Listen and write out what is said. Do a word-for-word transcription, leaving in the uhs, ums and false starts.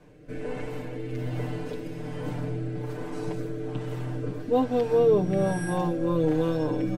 Whoa, whoa, whoa, whoa, whoa, whoa, whoa.